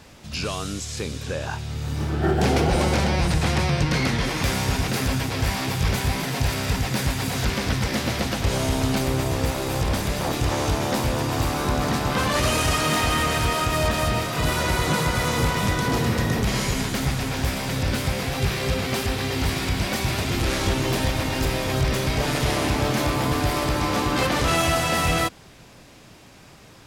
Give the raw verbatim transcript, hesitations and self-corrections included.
John Sinclair.